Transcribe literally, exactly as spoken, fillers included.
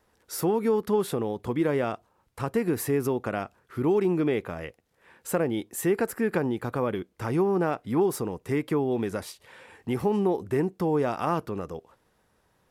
創業当初の扉や建具製造からフローリングメーカーへ、さらに生活空間に関わる多様な要素の提供を目指し、日本の伝統やアートなど